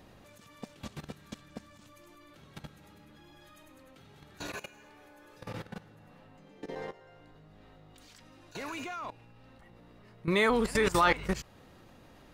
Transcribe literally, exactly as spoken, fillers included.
Here we go. Nils is like